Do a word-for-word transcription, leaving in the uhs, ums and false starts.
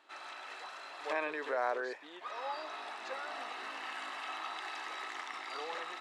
More and a new battery. Speed. Oh, turn.